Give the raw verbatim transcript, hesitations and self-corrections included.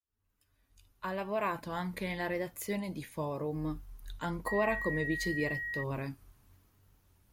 Ha lavorato anche nella redazione di "Forum", ancora come vicedirettore.